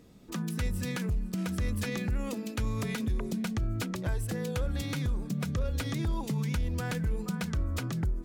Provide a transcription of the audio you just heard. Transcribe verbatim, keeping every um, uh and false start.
Sitting room, sitting room, doing do. I say only you, only you in my room.